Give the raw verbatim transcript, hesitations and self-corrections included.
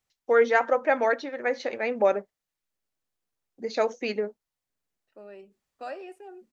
forjar a própria morte e vai, vai embora. Deixar o filho. Foi. Foi isso mesmo.